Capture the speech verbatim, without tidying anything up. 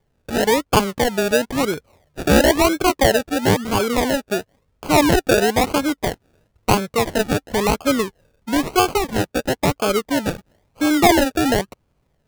ଥରେ ତାଙ୍କ ବିରୁଦ୍ଧରେ ଷଡ଼ଯନ୍ତ୍ର କରୁଥିବା ଭାଇମାନଙ୍କୁ କ୍ଷମା କରିବା ସହିତ ତାଙ୍କ ସହ ଖୋଲାଖୋଲି ବିଶ୍ୱାସଘାତକତା କରିଥିବା ହିନ୍ଦୁମାନଙ୍କୁ ମଧ୍ୟ